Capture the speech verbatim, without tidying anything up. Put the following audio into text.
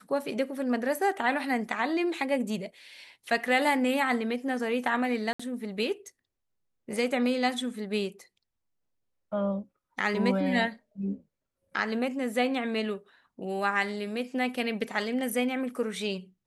مسكوها في ايديكم في المدرسة، تعالوا احنا نتعلم حاجة جديدة. فاكرة لها ان هي علمتنا طريقة عمل اللانشون في البيت، ازاي تعملي لانشون في البيت. اه. و علمتنا علمتنا ازاي نعمله، وعلمتنا كانت بتعلمنا ازاي نعمل كروشيه.